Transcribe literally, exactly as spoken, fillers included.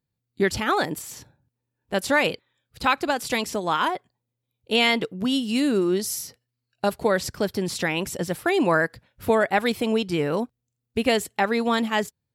your talents. That's right. We've talked about strengths a lot, and we use, of course, Clifton Strengths as a framework for everything we do because everyone has